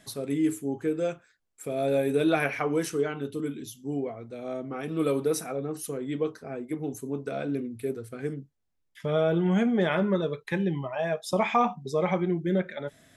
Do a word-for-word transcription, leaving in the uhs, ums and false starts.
مصاريف وكده، فده اللي هيحوشه يعني طول الاسبوع ده، مع انه لو داس على نفسه هيجيبك هيجيبهم في مدة اقل من كده، فاهم؟ فالمهم يا عم، انا بتكلم معاه بصراحه بصراحه بيني وبينك، انا